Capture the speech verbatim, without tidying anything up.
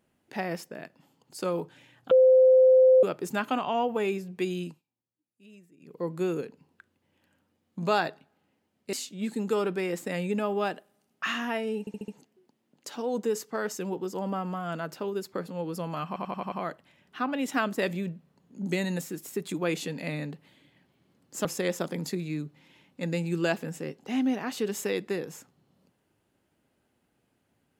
past that. So up. It's not going to always be easy or good, but it's, you can go to bed saying, you know what, I told this person what was on my mind. I told this person what was on my heart. How many times have you been in a situation and someone said something to you and then you left and said, damn it, I should have said this.